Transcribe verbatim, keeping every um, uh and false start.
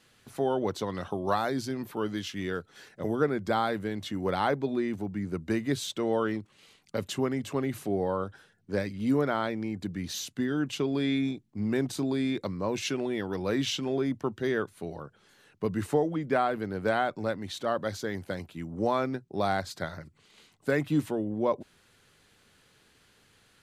for, what's on the horizon for this year, and we're going to dive into what I believe will be the biggest story of twenty twenty-four that you and I need to be spiritually, mentally, emotionally, and relationally prepared for. But before we dive into that, let me start by saying thank you one last time. Thank you for what